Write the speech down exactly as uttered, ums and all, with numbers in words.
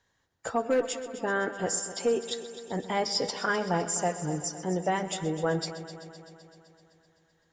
Coverage began as taped and edited highlight segments and eventually went live.